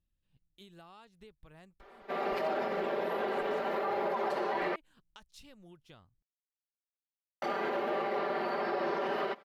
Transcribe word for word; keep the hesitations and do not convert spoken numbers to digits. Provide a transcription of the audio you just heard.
इलाज दे परैंत्त अच्छे मूड च आं।